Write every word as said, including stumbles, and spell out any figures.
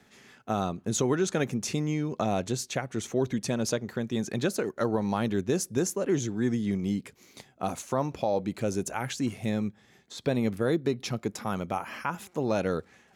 Um, and so we're just going to continue uh, just chapters four through ten of Second Corinthians. And just a, a reminder, this this letter is really unique uh, from Paul because it's actually him spending a very big chunk of time, about half the letter,